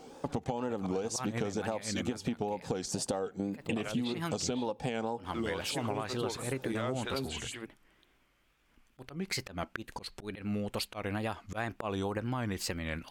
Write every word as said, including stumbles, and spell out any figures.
a proponent of lists because it helps, it gives people a place to start, and, and if you assemble a panel. Meillä suomalaisilla se erityinen luontaisuuden. Mutta miksi tämä pitkospuiden muutostarina ja väenpaljouden mainitseminen